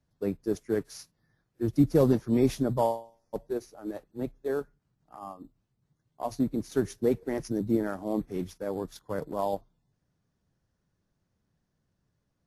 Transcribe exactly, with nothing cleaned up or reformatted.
Lake districts. There's detailed information about this on that link there. Um, also, you can search lake grants in the D N R homepage. That works quite well.